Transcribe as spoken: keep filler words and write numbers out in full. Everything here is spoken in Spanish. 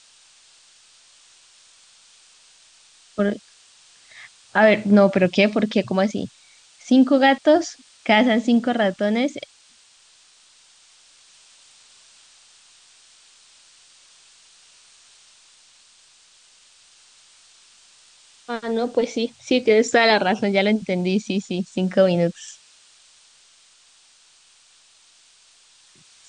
Por- A ver, no, pero ¿qué? ¿Por qué? ¿Cómo así? Cinco gatos cazan cinco ratones. Ah, no, pues sí, sí, tienes toda la razón, ya lo entendí, sí, sí, cinco minutos.